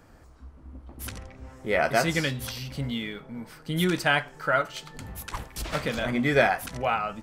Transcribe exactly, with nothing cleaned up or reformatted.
Yeah, that's... Is he gonna... Can you... Can you attack crouched? Okay, then. I can do that. Wow.